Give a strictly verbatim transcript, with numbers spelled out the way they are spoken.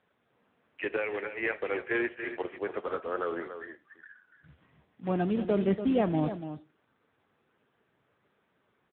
¿Qué tal? Buenos días para ustedes y por supuesto para toda la audiencia. Bueno, Milton, decíamos,